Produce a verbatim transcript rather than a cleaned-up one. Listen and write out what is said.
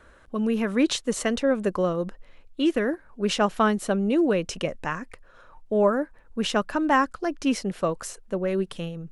When we have reached the center of the globe, either we shall find some new way to get back, or we shall come back like decent folks the way we came.